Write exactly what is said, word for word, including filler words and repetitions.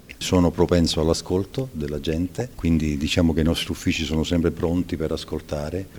Sono propenso all'ascolto della gente, quindi diciamo che i nostri uffici sono sempre pronti per ascoltare.